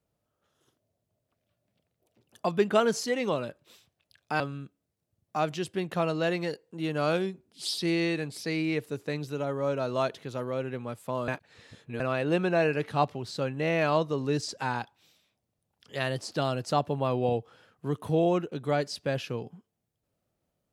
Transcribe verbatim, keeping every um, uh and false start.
I've been kind of sitting on it. Um, I've just been kind of letting it, you know, sit and see if the things that I wrote I liked because I wrote it in my phone. And I eliminated a couple. So now the list's at, and it's done. It's up on my wall. Record a great special.